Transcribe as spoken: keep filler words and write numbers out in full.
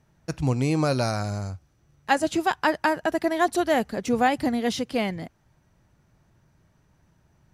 את מונים על ה... אז התשובה, אתה כנראה צודק, התשובה היא כנראה שכן.